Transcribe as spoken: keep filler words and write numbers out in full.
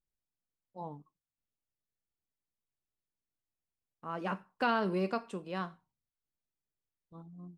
어. 아, 약간 외곽 쪽이야? 아,